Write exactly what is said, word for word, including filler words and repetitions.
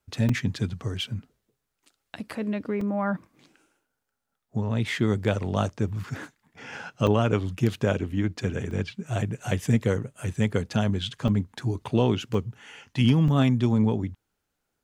attention to the person. I couldn't agree more. Well, I sure got a lot of a lot of gift out of you today. That's I I think our I think our time is coming to a close. But do you mind doing what we